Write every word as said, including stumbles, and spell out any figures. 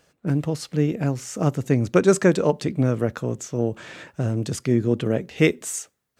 and possibly else other things. But just go to Optic Nerve Records or um, just Google Direct Hits